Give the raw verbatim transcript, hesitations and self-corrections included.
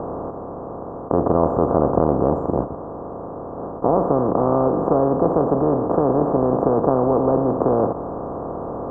It can also kind of turn against you. Awesome. Uh, so I guess that's a good transition into kind of what led you to